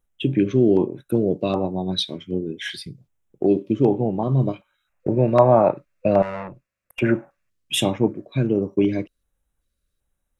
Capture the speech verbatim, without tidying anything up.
就比如说我跟我爸爸妈妈小时候的事情吧，我比如说我跟我妈妈吧，我跟我妈妈呃，就是小时候不快乐的回忆还